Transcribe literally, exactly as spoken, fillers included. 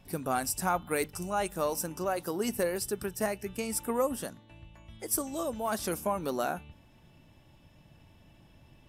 Combines top-grade glycols and glycol ethers to protect against corrosion. It's a low-moisture formula